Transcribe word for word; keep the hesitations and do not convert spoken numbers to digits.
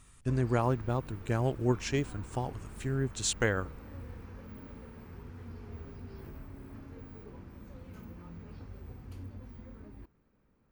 Then they rallied about their gallant war chief and fought with the fury of despair.